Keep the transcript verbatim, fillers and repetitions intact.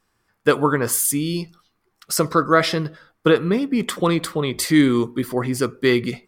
that we're going to see some progression, but it may be twenty twenty-two before he's a big